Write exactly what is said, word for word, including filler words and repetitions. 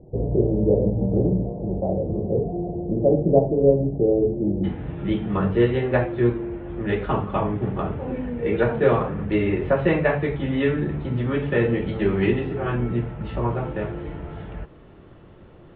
sehingga insulin misalnya gitu. Misalnya sudah turun ke sini. Ligmanger gastroc les crampes exactement. Mais ça c'est un gâteau qui qui du coup fait innover différentes différentes affaires.